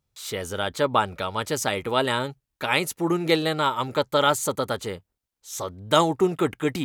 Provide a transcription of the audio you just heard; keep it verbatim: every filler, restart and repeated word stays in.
शेजराच्या बांदकामाच्या सायटवाल्यांक कांयच पडून गेल्लें ना आमकां तरास जाता ताचे. सद्दां उठून कटकटी!